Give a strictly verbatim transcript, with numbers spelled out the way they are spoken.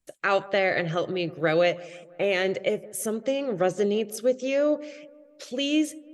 out there and help me grow it. And if something resonates with you, please